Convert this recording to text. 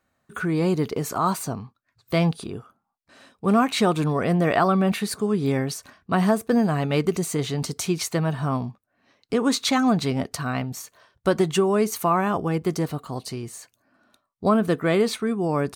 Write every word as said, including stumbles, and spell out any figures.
created is awesome. Thank you. When our children were in their elementary school years, my husband and I made the decision to teach them at home. It was challenging at times, but the joys far outweighed the difficulties. One of the greatest rewards